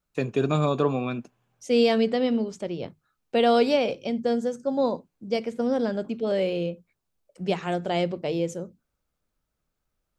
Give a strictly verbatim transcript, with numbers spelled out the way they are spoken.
sentirnos en otro momento. Sí, a mí también me gustaría. Pero oye, entonces como, ya que estamos hablando tipo de viajar a otra época y eso,